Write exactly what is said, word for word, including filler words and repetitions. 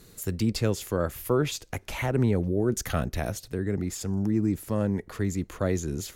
It's the details for our first Academy Awards contest. There are going to be some really fun, crazy prizes